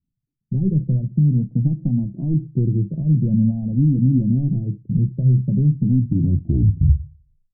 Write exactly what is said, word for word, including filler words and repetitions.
Väidetavalt piiriti Saksamaalt Augsburgist Albioni maale viie miljoni euro eest, mis tähistab Eesti võitu rekord.